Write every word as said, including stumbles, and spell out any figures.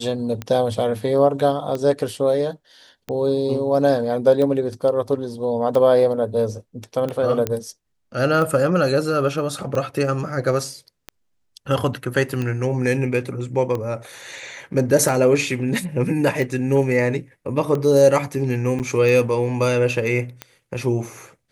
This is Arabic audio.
جيم بتاع مش عارف ايه، وارجع اذاكر شوية و... مم. وانام. يعني ده اليوم اللي بيتكرر طول الاسبوع ما عدا بقى ايام الاجازة. انت بتعمل إيه في ايام اه، الاجازة؟ انا في ايام الاجازه يا باشا بصحى براحتي، اهم حاجه بس هاخد كفايتي من النوم، لان بقيت الاسبوع ببقى متداس على وشي من من ناحيه النوم يعني. باخد راحتي من النوم شويه، بقوم بقى يا باشا ايه، اشوف